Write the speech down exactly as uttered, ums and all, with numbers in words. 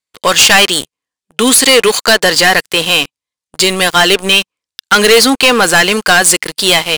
اور شاعری دوسرے رخ کا درجہ رکھتے ہیں، جن میں غالب نے انگریزوں کے مظالم کا ذکر کیا ہے۔